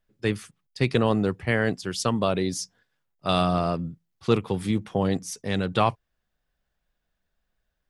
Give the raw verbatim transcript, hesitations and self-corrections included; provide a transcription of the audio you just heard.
they've taken on their parents or somebody's uh, political viewpoints and adopt